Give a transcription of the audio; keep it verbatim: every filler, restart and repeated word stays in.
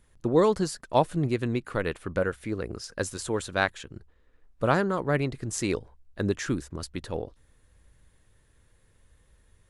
The world has often given me credit for better feelings as the source of action, but I am not writing to conceal, and the truth must be told.